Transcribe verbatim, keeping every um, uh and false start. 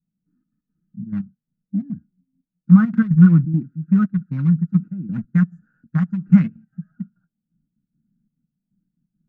Yeah. Yeah. My encouragement would be if you feel like you're failing, that's okay. Like that's that's okay.